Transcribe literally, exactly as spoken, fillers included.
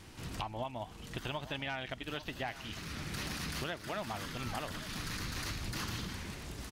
Vamos, vamos. Que tenemos que terminar el capítulo este ya aquí. ¿Tú eres bueno o malo? Tú eres malo.